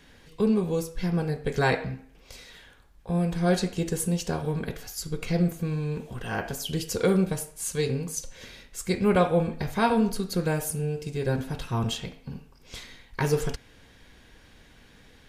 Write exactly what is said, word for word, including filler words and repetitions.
unbewusst permanent begleiten. Und heute geht es nicht darum, etwas zu bekämpfen oder dass du dich zu irgendwas zwingst. Es geht nur darum, Erfahrungen zuzulassen, die dir dann Vertrauen schenken. Also Vertrauen.